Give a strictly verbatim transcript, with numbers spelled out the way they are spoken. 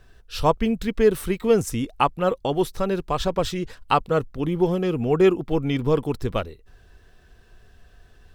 Shopping ট্রিপের frequency আপনার অবস্থানের পাশাপাশি আপনার পরিবহনের মোডের উপর নির্ভর করতে পারে।